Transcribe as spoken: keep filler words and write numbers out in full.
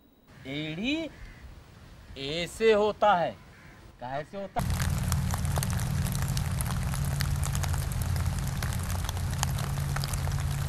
एड़ी ऐसे होता है, कैसे होता है?